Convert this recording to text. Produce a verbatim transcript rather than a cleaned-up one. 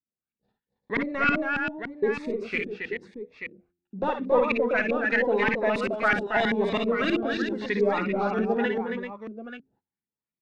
Right now, it's fiction. It's fiction. But before we get started, I gotta like, like, subscribe, and